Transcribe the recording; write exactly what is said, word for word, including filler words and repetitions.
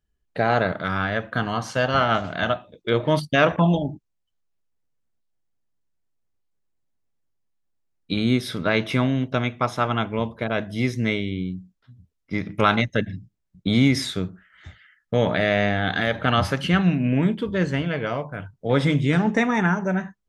Cara, a época nossa era, era, eu considero como isso. Daí tinha um também que passava na Globo que era Disney, de- Planeta. Isso. Pô, é, a época nossa tinha muito desenho legal, cara. Hoje em dia não tem mais nada, né?